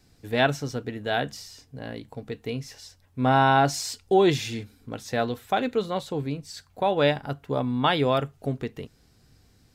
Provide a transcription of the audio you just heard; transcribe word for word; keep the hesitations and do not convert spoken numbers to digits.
diversas habilidades, né, e competências. Mas hoje, Marcelo, fale para os nossos ouvintes qual é a tua maior competência.